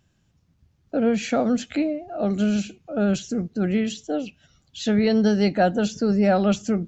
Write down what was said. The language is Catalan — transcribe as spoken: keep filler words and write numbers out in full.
Per a Chomsky, els estructuralistes s'havien dedicat a estudiar l'estructura